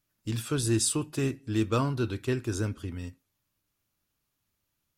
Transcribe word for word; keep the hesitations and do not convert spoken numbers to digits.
Il faisait sauter les bandes de quelques imprimés.